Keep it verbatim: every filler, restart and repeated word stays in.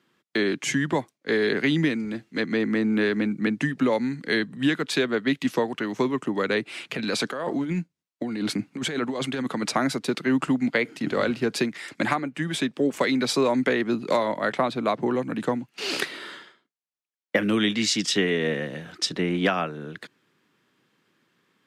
øh, typer, øh, rigmændene med, med, med, med, med, med en dyb lomme, øh, virker til at være vigtige for at kunne drive fodboldklubber i dag. Kan det lade sig gøre uden Ole Nielsen? Nu taler du også om det her med kompetencer til at drive klubben rigtigt og alle de her ting. Men har man dybest set brug for en, der sidder om bagved og, og er klar til at lappe huller, når de kommer? Jamen, nu vil jeg lige sige til, til det, Jarl